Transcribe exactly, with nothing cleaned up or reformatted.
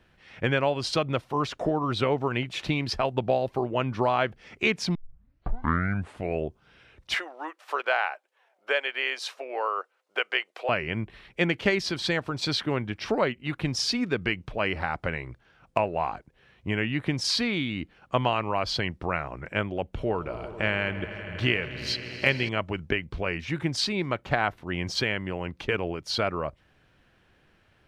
and then all of a sudden the first quarter's over and each team's held the ball for one drive. It's painful to root for that than it is for the big play. And in the case of San Francisco and Detroit, you can see the big play happening a lot. You know, you can see Amon-Ra Saint Brown and Laporta and Gibbs ending up with big plays. You can see McCaffrey and Samuel and Kittle, et cetera.